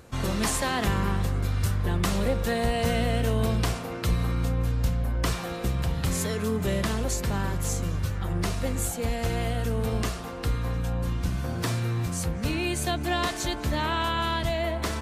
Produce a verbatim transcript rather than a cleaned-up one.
Come sarà l'amore vero se ruberà lo spazio a ogni pensiero? Se mi saprà accettare